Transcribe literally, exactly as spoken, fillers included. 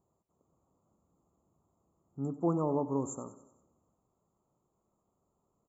Не понял вопроса.